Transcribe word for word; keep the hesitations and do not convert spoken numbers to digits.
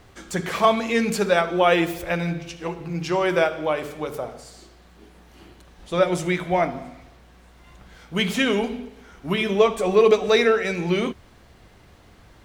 to come into that life and enjoy that life with us. So that was week one. Week two, we looked a little bit later in Luke